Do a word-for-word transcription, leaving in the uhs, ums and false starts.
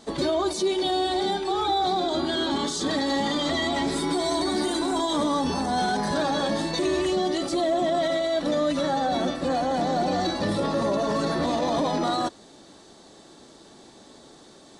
Proći ne mogaše od momaka i od djevojaka, od momaka.